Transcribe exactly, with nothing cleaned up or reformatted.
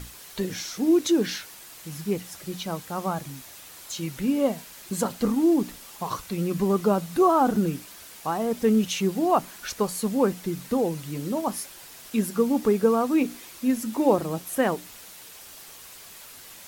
«Ты шутишь?» — зверь вскричал коварный. «Тебе за труд? Ах ты неблагодарный! А это ничего, что свой ты долгий нос из глупой головы, из горла цел!»